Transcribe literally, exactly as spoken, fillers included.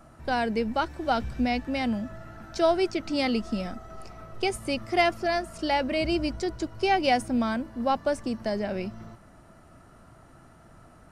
ਸਰਕਾਰ ਦੇ ਵੱਖ-ਵੱਖ ਮਹਿਕਮਿਆਂ ਨੂੰ चौबीस चिट्ठियां लिखियां कि सिख रैफरेंस लाइब्रेरी विचों चुक्या गया समान वापस किया जाए।